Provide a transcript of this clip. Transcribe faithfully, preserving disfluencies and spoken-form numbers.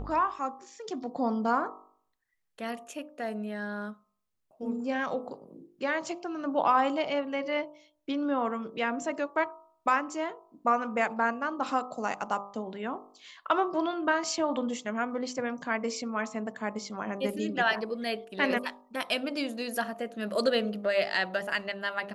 O kadar haklısın ki bu konuda. Gerçekten ya. Korkunç. Yani o, gerçekten hani bu aile evleri bilmiyorum. Yani mesela Gökberk bence bana be- benden daha kolay adapte oluyor. Ama bunun ben şey olduğunu düşünüyorum. Hem böyle işte benim kardeşim var, senin de kardeşin var. Hani dediğin Kesinlikle gibi. bence bunu etkiliyor. Hani Mesela ben Emre de yüzde yüz rahat etmiyor. O da benim gibi böyle, e, böyle annemden varken